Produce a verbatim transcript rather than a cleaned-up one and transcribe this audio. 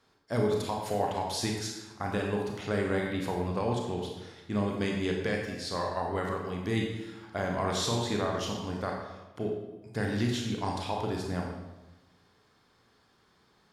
out of the top four, top six, and then look to play regularly for one of those clubs. You know, maybe a Betis or, or whoever it might be, um, or a Sociedad or something like that. But they're literally on top of this now.